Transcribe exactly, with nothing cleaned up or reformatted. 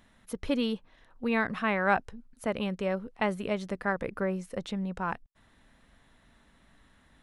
"It's a pity we aren't higher up," said Anthea, as the edge of the carpet grazed a chimney pot.